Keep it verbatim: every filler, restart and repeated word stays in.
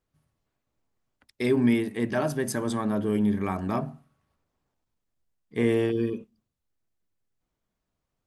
e, un mese, e dalla Svezia poi sono andato in Irlanda. E